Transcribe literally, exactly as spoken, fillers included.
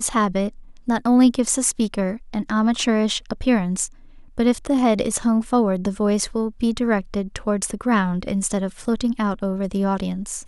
This habit not only gives the speaker an amateurish appearance, but if the head is hung forward, the voice will be directed towards the ground instead of floating out over the audience.